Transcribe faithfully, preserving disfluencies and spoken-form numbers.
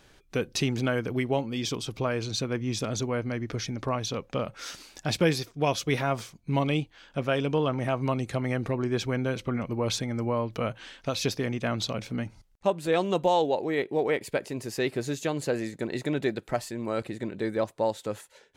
that teams know that we want these sorts of players, and so they've used that as a way of maybe pushing the price up. But I suppose if, whilst we have money available and we have money coming in probably this window, it's probably not the worst thing in the world, but that's just the only downside for me. Hobbsy, on the ball, what we what we're expecting to see, because as John says, he's going he's going to do the pressing work, he's going to do the off-ball stuff.